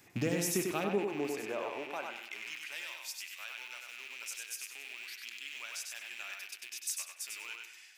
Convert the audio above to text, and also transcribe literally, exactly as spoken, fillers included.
Der S C Freiburg muss in der Europa League in die Playoffs. Die Freiburger verloren das letzte Vorrundenspiel gegen West Ham United mit zwei zu null.